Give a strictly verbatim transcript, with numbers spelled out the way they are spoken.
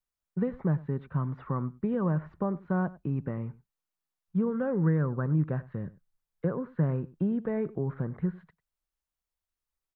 This message comes from B O F sponsor eBay. You'll know real when you get it. It'll say eBay Authenticity.